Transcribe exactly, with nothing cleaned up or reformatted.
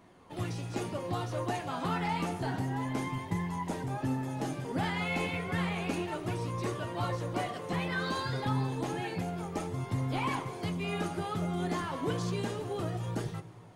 Wish that you could wash away my heartache, son. Rain, rain, I wish that you could wash away the pain all over me. Yes, if you could, I wish you would.